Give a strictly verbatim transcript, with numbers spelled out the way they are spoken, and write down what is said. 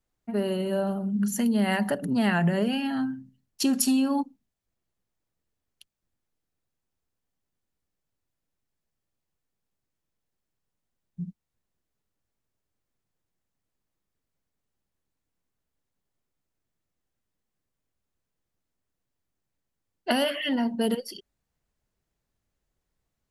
về ờ, xây nhà, cất nhà ở đấy, uh, chill chill. Ê, hay là về đấy chị